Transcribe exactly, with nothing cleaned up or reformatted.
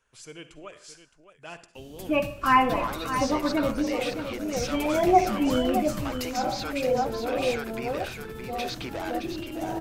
said it twice. That alone. Pick island. So what we're gonna do is we're gonna take some searching. So it's sure to be there. Just keep at it. Just keep at it.